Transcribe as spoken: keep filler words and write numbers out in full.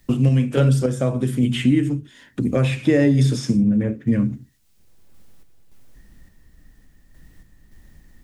momentâneo, se vai ser algo definitivo. Eu acho que é isso, assim, na minha opinião.